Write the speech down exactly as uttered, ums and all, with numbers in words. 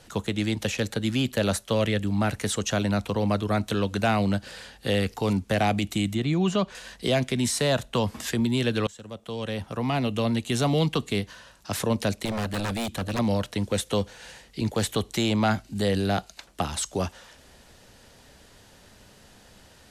che diventa Scelta di Vita è la storia di un marche sociale nato a Roma durante il lockdown eh, con, per abiti di riuso, e anche l'inserto femminile dell'Osservatore Romano Donne Chiesamonto, che affronta il tema della vita, della morte in questo, in questo tema della Pasqua.